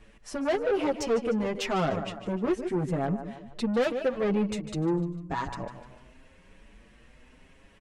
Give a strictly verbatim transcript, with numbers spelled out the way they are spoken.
So when they had taken their charge, they withdrew them to make them ready to do battle.